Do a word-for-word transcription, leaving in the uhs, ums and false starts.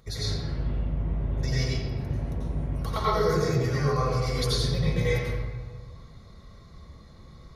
The popular thing to do among the English